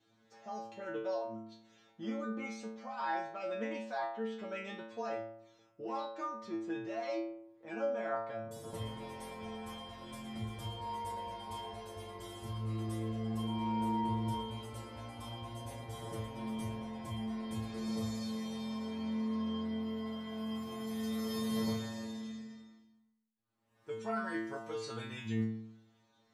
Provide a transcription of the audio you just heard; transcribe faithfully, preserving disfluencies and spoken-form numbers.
healthcare developments, you would be surprised by the many factors coming into play. Welcome to Today in America. The primary purpose of an aging